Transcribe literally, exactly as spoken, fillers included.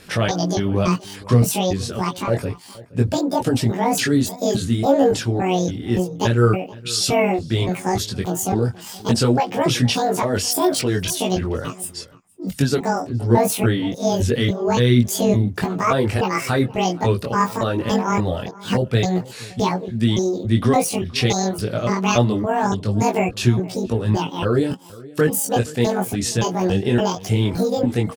trying to uh, grow these electronically. The big difference in groceries is the inventory is better served being close to the consumer. And so what grocery chains are essentially are distributed warehouses. Physical grocery is a way to combine kind of hybrid both offline and online, helping the the grocery chains around the world deliver to people in the area. Fred Smith famously said in an interview, he didn't think